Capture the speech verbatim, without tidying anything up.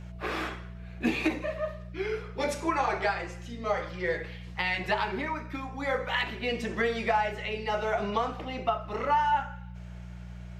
What's going on, guys? T-Mart here, and I'm here with Coop. We are back again to bring you guys another monthly Babra